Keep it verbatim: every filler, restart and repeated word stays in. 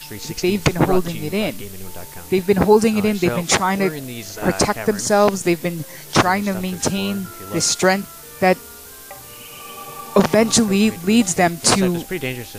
they've been holding it in. They've been holding it in. They've been trying to protect themselves. They've been trying to maintain the strength that eventually leads them to